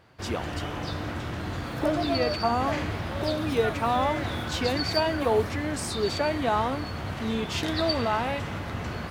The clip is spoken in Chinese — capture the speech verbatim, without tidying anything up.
叫叫。公也长，公也长，前山有只死山羊，你吃肉来。